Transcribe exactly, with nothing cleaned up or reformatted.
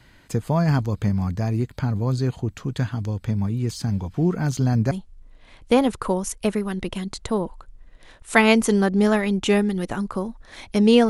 ارتفاع هواپیما در یک پرواز خطوط هواپیمایی سنگاپور از لندن. Then of course everyone began to talk. Franz and Ludmilla in German with Uncle, Emil